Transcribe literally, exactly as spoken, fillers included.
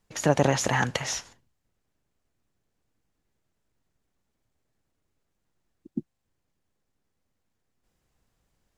extraterrestres antes.